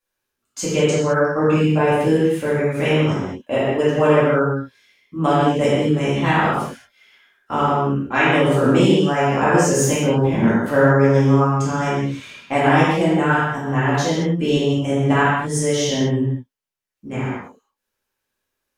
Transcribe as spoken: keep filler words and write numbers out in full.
to get to work, or do you buy food for your family uh, with whatever money that you may have? Um, I know for me, like I was a single parent for a really long time, and I cannot imagine being in that position now.